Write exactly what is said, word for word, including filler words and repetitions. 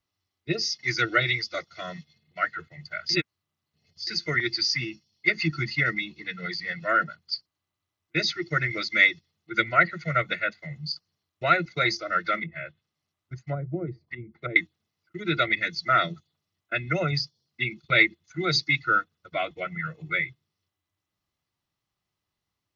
This is a Writings dot com microphone test. This is for you to see if you could hear me in a noisy environment. This recording was made with a microphone of the headphones while placed on our dummy head, with my voice being played through the dummy head's mouth and noise being played through a speaker about one meter away.